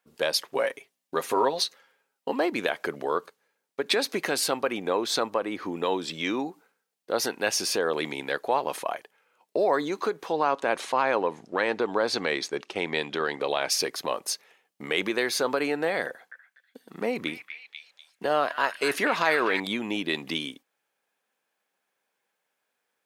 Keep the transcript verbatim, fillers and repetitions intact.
best way. Referrals? Well, maybe that could work. But just because somebody knows somebody who knows you doesn't necessarily mean they're qualified. Or you could pull out that file of random resumes that came in during the last six months. Maybe there's somebody in there. Maybe. No, I, if you're hiring, you need Indeed.